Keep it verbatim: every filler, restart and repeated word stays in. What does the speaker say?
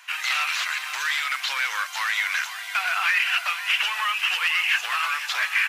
I'm sorry. Were you an employee or are you now? Uh, I, a former employee. Former employee.